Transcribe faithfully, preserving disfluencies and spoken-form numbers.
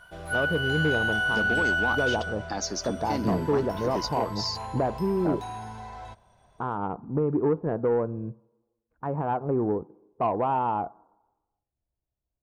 แล้วทีนี้เมืองมันพังย่อยยับเลยกับการต่อสู้อย่างไม่รอบคอบนะแบบที่อ่าเมบิอุสเนี่ยโดนไอฮารักริวต่อว่า